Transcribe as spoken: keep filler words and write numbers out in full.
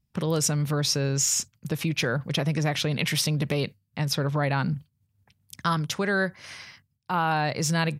capitalism versus the future, which I think is actually an interesting debate and sort of right on. Um, Twitter uh, is not a